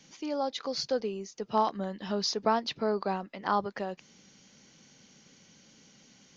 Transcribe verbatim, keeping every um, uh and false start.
Theological Studies department hosts a branch program in Albuquerque.